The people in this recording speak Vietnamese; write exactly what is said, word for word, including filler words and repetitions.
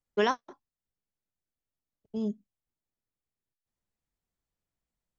nhiều lắm. Ừ.